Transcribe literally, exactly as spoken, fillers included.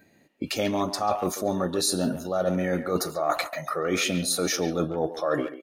He came on top of former dissident Vladimir Gotovac and Croatian Social Liberal Party.